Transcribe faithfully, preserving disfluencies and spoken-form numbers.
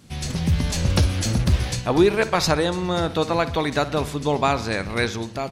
Avui repassarem tota l'actualitat del futbol base, resultats